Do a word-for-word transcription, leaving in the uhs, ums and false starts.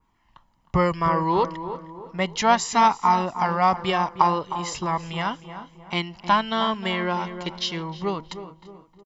Burma Road, Madrasah Al Arabiah Al Islamiah, and Tanah Merah Kechil Road.